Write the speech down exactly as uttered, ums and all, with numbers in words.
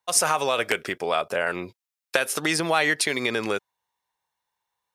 also have a lot of good people out there, and that's the reason why you're tuning in and listening.